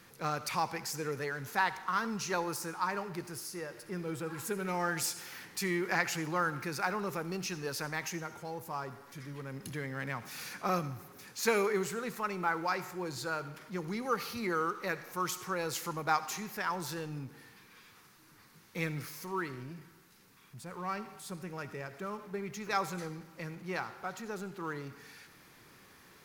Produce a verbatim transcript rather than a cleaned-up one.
uh, topics that are there. In fact, I'm jealous that I don't get to sit in those other seminars to actually learn, because I don't know if I mentioned this, I'm actually not qualified to do what I'm doing right now. Um, so it was really funny. My wife was, um, you know, we were here at First Pres from about two thousand three. Is that right? Something like that. Don't, maybe two thousand and, and yeah, about two thousand three